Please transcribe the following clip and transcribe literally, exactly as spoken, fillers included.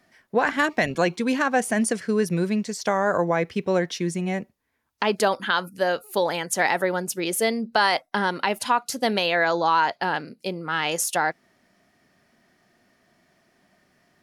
What happened? Like, do we have a sense of who is moving to Star or why people are choosing it? I don't have the full answer, everyone's reason, but um, I've talked to the mayor a lot um, in my Star